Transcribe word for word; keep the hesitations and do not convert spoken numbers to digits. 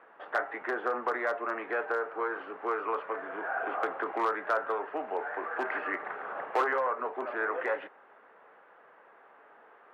Les tàctiques han variat una miqueta pues, pues, l'espectacularitat del futbol, pues, potser sí, però jo no considero que hi hagi